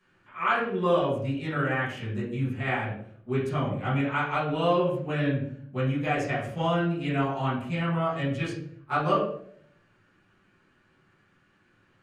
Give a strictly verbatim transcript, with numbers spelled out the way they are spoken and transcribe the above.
I love the interaction that you've had with Tony. I mean, I, I love when when you guys have fun, you know, on camera, and just I love